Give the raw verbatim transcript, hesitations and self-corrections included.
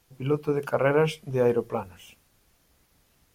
Como piloto de carreras de aeroplanos.